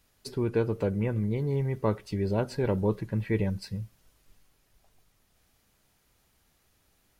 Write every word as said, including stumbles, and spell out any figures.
Приветствует этот обмен мнениями по активизации работы Конференции.